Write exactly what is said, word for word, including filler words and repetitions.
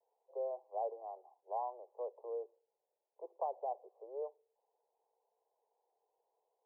riding on long or short tours, this podcast is for you.